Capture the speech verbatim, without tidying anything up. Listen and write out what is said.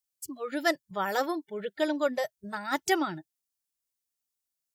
മുഴുവൻ വളവും പുഴുക്കളും കൊണ്ട് നാറ്റമാണ്.